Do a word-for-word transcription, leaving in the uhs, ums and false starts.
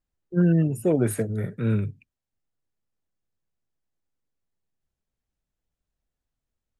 うん、そうですよね。うん。